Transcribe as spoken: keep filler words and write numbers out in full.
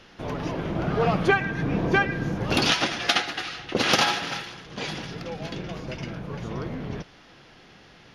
Sit! Sit!